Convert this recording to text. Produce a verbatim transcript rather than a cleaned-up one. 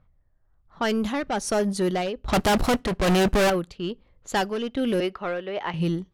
সন্ধ্যাৰ পাছত জুলাই ফটাফট টোপনিৰ পৰা উঠি ছাগলীটো লৈ ঘৰলৈ আহিল